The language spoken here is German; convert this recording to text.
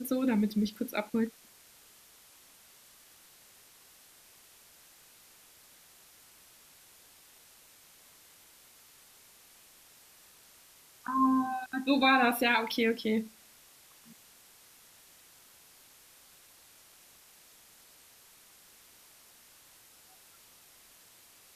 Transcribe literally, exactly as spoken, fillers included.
so, damit du mich kurz abholst? Ah, so war das, ja, okay, okay.